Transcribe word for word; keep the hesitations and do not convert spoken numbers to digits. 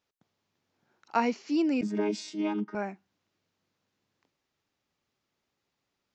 афина извращенка